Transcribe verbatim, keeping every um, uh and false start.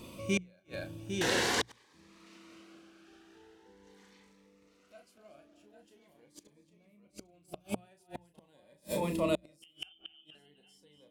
Here, here. That's right. George Everest, whose name adorns the highest point on Earth, point on Earth.